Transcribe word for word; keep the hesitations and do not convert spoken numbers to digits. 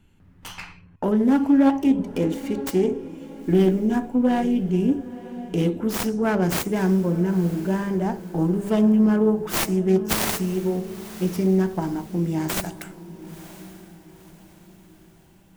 Olunaku lwa Eid el-Fitr lwe lunaku lwa Eid ekuzibwa abasiraamu bonna mu Uganda oluvannyuma lw'okusiiba ekisiibo eky'ennaku amakumi asatu.